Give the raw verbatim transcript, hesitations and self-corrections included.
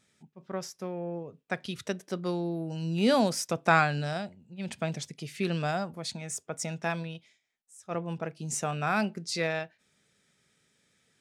Po prostu taki wtedy to był news totalny. Nie wiem, czy pamiętasz takie filmy właśnie z pacjentami z chorobą Parkinsona, gdzie